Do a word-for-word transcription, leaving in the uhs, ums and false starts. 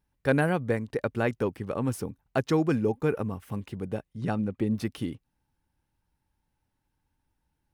ꯀꯅꯥꯔꯥ ꯕꯦꯡꯛꯇ ꯑꯦꯄ꯭ꯂꯥꯏ ꯇꯧꯈꯤꯕ ꯑꯃꯁꯨꯡ ꯑꯆꯧꯕ ꯂꯣꯀꯔ ꯑꯃ ꯐꯪꯈꯤꯕꯗ ꯌꯥꯝꯅ ꯄꯦꯟꯖꯈꯤ꯫